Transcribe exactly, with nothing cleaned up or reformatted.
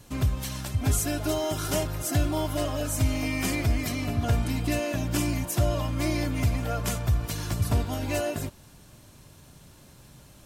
مثل دو خط موازی من دیگه بی تو میمیرم، تو باید